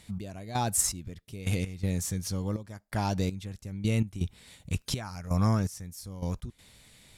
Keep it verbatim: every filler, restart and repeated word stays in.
rabbia, ragazzi, perché cioè, nel senso, quello che accade in certi ambienti è chiaro, no? Nel senso, tu...